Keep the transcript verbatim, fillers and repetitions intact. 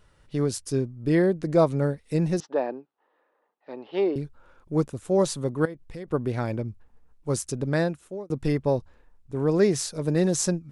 He was to beard the governor in his den, and he, with the force of a great paper behind him, was to demand for the people the release of an innocent